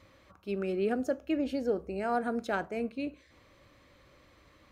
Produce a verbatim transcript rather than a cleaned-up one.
आपकी मेरी हम सबकी विशेज़ होती हैं और हम चाहते हैं कि